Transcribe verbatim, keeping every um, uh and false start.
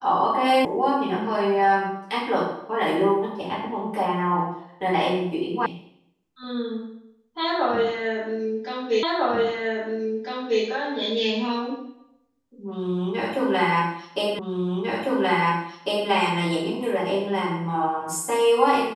Ở cái cũ á thì nó hơi, ơ, áp lực, với lại lương nó trả cũng hổng cao, nên là em chuyển qua Ừm, thế rồi, Ừm. ờ, ừm, công việc thế rồi, ờ, ừm, công việc có nhẹ nhàng hông? Ừm, nói chung là em ừm, nói chung là em làm là dạng giống như là em làm, ờ, sale á, em